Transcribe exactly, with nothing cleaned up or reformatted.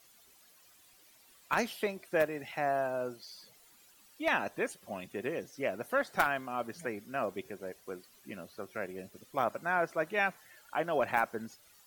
I think that it has... Yeah, at this point it is. Yeah, the first time, obviously, no, because I was, you know, still trying to get into the plot. But now it's like, yeah, I know what happens.